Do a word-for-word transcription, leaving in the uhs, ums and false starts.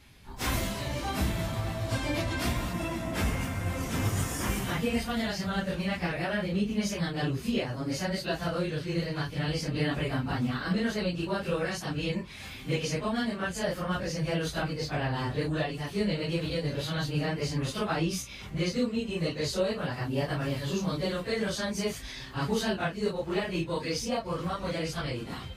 Aquí en España la semana termina cargada de mítines en Andalucía, donde se han desplazado hoy los líderes nacionales en plena precampaña, a menos de veinticuatro horas también de que se pongan en marcha de forma presencial los trámites para la regularización de medio millón de personas migrantes en nuestro país. Desde un mitin del P S O E con la candidata María Jesús Montero, Pedro Sánchez acusa al Partido Popular de hipocresía por no apoyar esta medida.